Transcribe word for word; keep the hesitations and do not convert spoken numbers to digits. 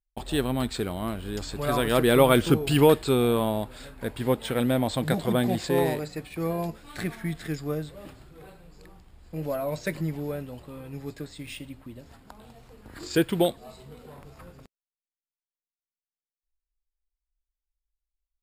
La sortie est vraiment excellent, hein. Je veux dire, c'est voilà, très agréable. Et alors, elle se pivote, euh, en, elle pivote sur elle-même en cent quatre-vingts glissés. En réception, très fluide, très joueuse. Donc voilà, en cinq niveaux, hein, donc euh, nouveauté aussi chez Liquid. Hein. C'est tout bon.